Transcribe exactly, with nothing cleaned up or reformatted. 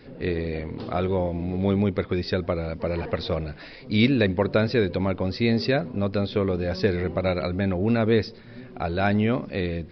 Eh, algo muy muy perjudicial para, para las personas, y la importancia de tomar conciencia, no tan solo de hacer reparar al menos una vez al año eh,